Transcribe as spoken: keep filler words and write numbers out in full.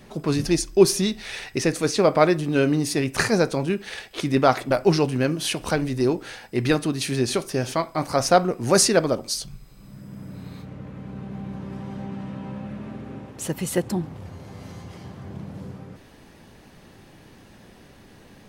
compositrice aussi. Et cette fois-ci, on va parler d'une mini-série très attendue qui débarque bah, aujourd'hui même sur Prime Video et bientôt diffusée sur T F un, Intraçable. Voici la bande-annonce. Ça fait sept ans.